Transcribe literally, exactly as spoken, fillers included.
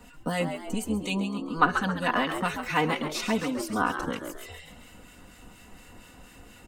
Bei diesen Dingen machen wir einfach keine Entscheidungsmatrix.